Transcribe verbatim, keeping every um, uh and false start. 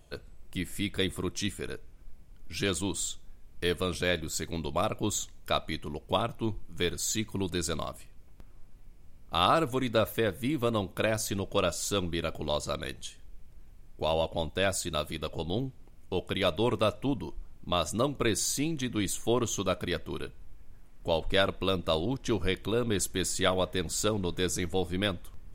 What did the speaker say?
que fica infrutífera. Jesus, Evangelho segundo Marcos, capítulo quatro, versículo dezenove. A árvore da fé viva não cresce no coração miraculosamente. Qual acontece na vida comum, o Criador dá tudo, mas não prescinde do esforço da criatura. Qualquer planta útil reclama especial atenção no desenvolvimento,